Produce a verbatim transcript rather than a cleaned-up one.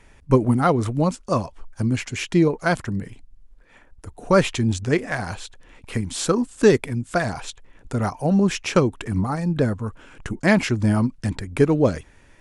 But when I was once up and Mister Steele after me, the questions they asked came so thick and fast that I almost choked in my endeavor to answer them and to get away.